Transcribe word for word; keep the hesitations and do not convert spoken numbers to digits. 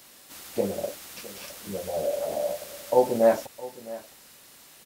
gonna, gonna uh, open that, open that.